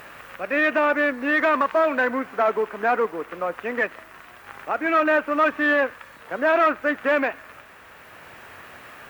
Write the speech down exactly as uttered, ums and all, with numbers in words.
ဗတေသာပင်မြေကမပေါက်နိုင်ဘူးဆိုတာကိုခမရတို့ကိုကျွန်တော်ရှင်းခဲ့တယ်။ဘာဖြစ်လို့လဲဆိုလို့ရှိရင်ခမရတို့စိတ်ထဲမဲ့